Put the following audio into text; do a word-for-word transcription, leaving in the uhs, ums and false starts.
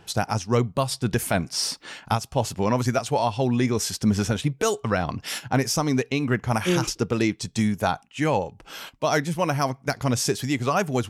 as robust a defense as possible. And obviously that's what our whole legal system is essentially built around. And it's something that Ingrid kind of mm. has to believe to do that job. But I just wonder how that kind of sits with you, because I've always